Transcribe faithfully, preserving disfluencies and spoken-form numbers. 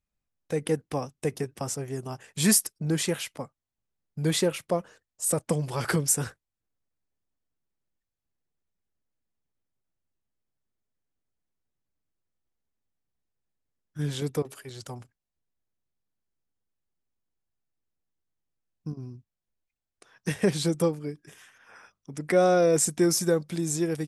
T'inquiète pas, t'inquiète pas, ça viendra. Juste ne cherche pas. Ne cherche pas, ça tombera comme ça. Je t'en prie, je t'en prie. Hmm. Je t'en prie. En tout cas, euh, c'était aussi un plaisir,